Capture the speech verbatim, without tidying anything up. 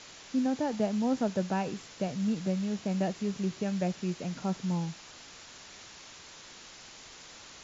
he noted that most of the bikes that meet the new standards use lithium batteries and cost more